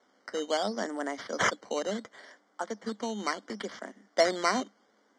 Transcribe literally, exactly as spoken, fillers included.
well and when I feel supported. Other people might be different. They might